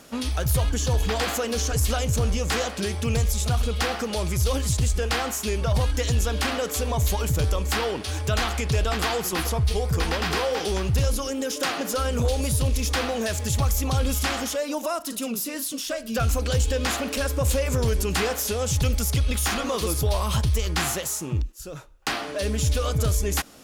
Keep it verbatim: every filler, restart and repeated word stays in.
Als ob ich auch nur auf eine scheiß Line von dir Wert leg. Du nennst dich nach nem Pokémon, wie soll ich dich denn ernst nehmen? Da hockt er in seinem Kinderzimmer voll fett am Flown. Danach geht der dann raus und zockt Pokémon Bro. Und der so in der Stadt mit seinen Homies und die Stimmung heftig, maximal hysterisch, ey yo wartet Jungs, hier ist ein Shaggy. Dann vergleicht er mich mit Casper Favorite und jetzt, ja, stimmt, es gibt nichts Schlimmeres. Boah, hat der gesessen. So. Ey, mich stört das nicht.